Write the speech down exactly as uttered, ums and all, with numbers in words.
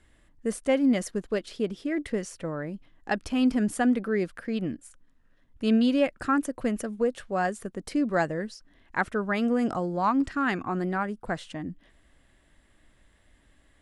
The steadiness with which he adhered to his story obtained him some degree of credence, the immediate consequence of which was that the two brothers, after wrangling a long time on the naughty question,